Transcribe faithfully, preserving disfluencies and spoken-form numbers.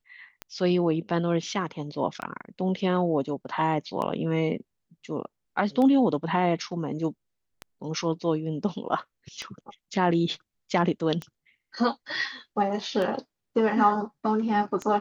所以我一般都是夏天做，反而冬天我就不太爱做了，因为就而且冬天我都不太爱出门，就甭说做运动了，就家里家里蹲。我也是，基本上冬天不做